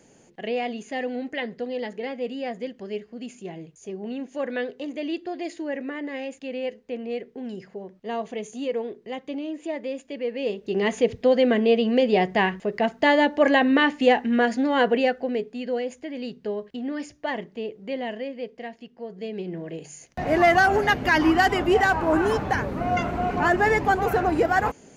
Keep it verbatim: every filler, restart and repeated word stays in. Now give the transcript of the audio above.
realizaron un plantón en las graderías del Poder Judicial. Según informan, el delito de su hermana es querer tener un hijo. La ofrecieron la tenencia de este bebé, quien aceptó de manera inmediata. Fue captada por la mafia, mas no habría cometido este delito y no es parte de la red de tráfico de menores. Él le da una calidad de vida bonita al bebé cuando se lo llevaron.